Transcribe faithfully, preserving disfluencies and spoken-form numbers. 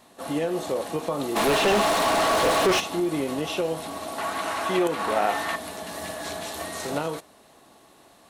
At the end, so I'll flip on the ignition, so I'll push through the initial field blast. So now